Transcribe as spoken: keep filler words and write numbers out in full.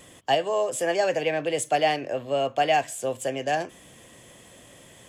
А его сыновья в это время были с поля, в полях с овцами, да?